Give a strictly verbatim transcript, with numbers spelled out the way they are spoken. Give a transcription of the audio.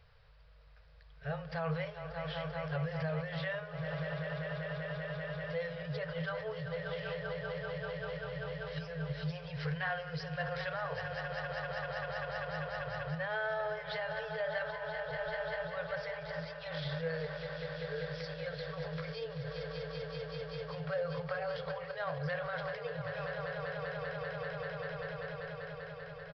Um, salvation, salvation, salvation. Tem que acreditar muito. Fiquei infernal, não sei como é que eu chamava. Não, eu já vi, já, já, já, já, já, já, uma série de assim, eles não compridinhos, comparadas com o limão, mas era mais pequenino.